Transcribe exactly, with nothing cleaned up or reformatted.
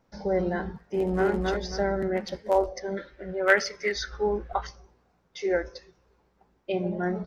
Escuela: The Manchester Metropolitan University School of Theatre, en Manchester.